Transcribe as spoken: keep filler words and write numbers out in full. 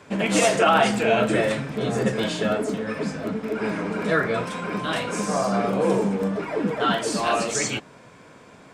You can't die, Judge. Okay, he needs to be shots here, so. There we go. Nice. Oh. Nice. That's tricky.